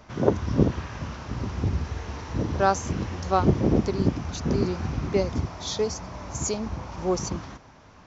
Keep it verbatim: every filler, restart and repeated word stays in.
раз два три четыре пять шесть семь восемь